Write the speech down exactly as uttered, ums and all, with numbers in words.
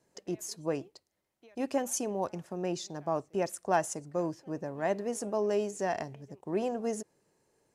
its weight. You can see more information about Pierce Classic both with a red visible laser and with a green visible